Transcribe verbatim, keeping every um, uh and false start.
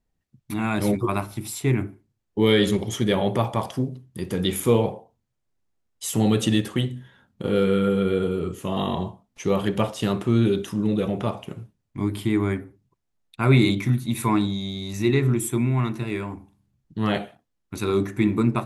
Ah, Et c'est on une peut- grotte artificielle. Ouais, ils ont construit des remparts partout, et t'as des forts qui sont à moitié détruits. Euh, Enfin, tu vois, répartis un peu tout le long des remparts, tu vois. Ok, ouais. Ah oui, et ils cultivent, enfin, ils élèvent le saumon à l'intérieur. Ouais. Ça doit occuper une bonne partie.